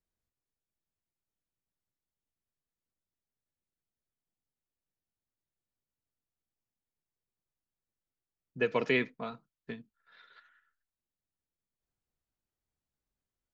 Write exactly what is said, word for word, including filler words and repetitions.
Deportiva, sí.